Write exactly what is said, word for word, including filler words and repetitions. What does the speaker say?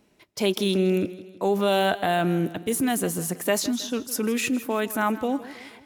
taking over um, a business as a succession solution, for example.